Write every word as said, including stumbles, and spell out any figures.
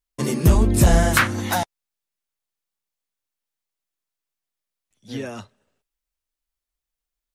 And in no time, I yeah.